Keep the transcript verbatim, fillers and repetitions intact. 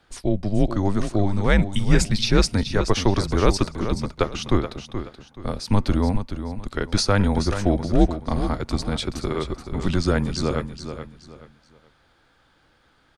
Flowblock и Overflow Inline. И если честно, я пошел разбираться, такой думаю, так, что это? А, смотрю, смотрю, такое описание Overflow Block. Ага, это значит вылезание за...